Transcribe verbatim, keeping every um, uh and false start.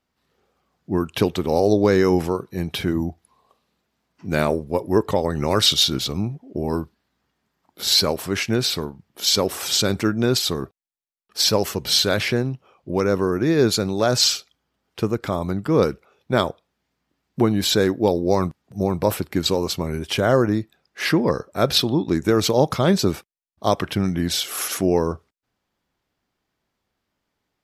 We're tilted all the way over into now what we're calling narcissism or selfishness or self-centeredness or self-obsession, whatever it is, and less to the common good. Now, when you say, well, Warren, Warren Buffett gives all this money to charity, sure, absolutely. There's all kinds of opportunities for